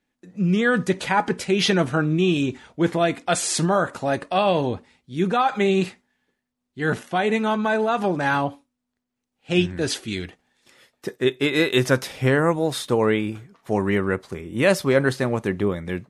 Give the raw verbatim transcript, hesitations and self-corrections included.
near decapitation of her knee with like a smirk, like, oh, you got me. You're fighting on my level now. Hate mm. this feud. It, it, it's a terrible story for Rhea Ripley. Yes, we understand what they're doing. They're